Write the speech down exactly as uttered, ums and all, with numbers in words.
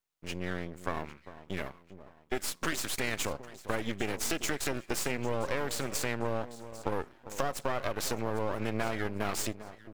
engineering from, you know, it's pretty substantial, right? You've been at Citrix at the same role, Ericsson at the same role, or ThoughtSpot at a similar role, and then now you're now seeing